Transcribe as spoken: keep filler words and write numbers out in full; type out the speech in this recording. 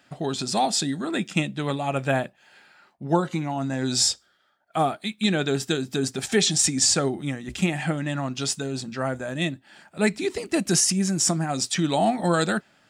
horses off. So you really can't do a lot of that working on those, uh, you know, those, those, those deficiencies. So, you know, you can't hone in on just those and drive that in. Like, do you think that the season somehow is too long, or are there